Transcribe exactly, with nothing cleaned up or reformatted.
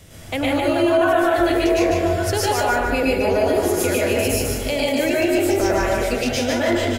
And we're going on for the future. So far, we've been rolling with securities in three different varieties of each dimension.